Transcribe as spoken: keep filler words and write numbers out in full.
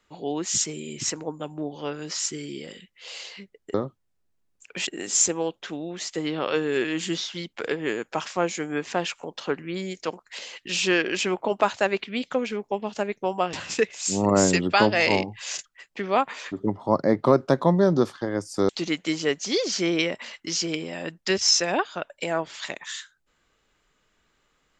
Rose, c'est c'est mon amoureux, c'est Hein. je- c'est mon tout. C'est-à-dire, euh, je suis euh, parfois je me fâche contre lui, donc je, je me comporte avec lui comme je me comporte avec mon mari. C'est c'est- Ouais, c'est je pareil, comprends. tu vois. Je comprends. Et quand, t'as combien de frères et sœurs? Je te l'ai déjà dit, j'ai j'ai euh, deux sœurs et un frère.